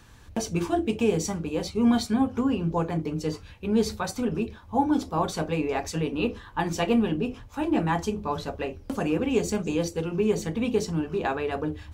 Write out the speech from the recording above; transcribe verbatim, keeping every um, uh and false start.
Before picking S and P S, you must know two important things. In which first will be how much power supply you actually need, and second will be find a matching power supply. For every S and P S, there will be a certification will be available.